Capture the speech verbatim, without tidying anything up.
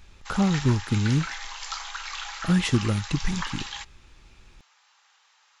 Carl Wilkenried, I should like to paint you.